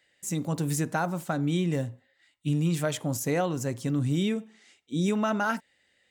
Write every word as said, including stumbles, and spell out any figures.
Assim, enquanto eu visitava a família em Lins Vasconcelos, aqui no Rio, e uma marca